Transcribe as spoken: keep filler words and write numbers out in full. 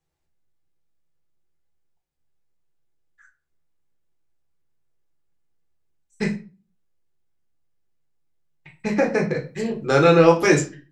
No, no, no, pues